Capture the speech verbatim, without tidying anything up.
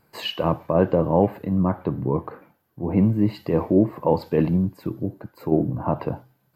starb bald darauf in Magdeburg, wohin sich der Hof aus Berlin zurückgezogen hatte.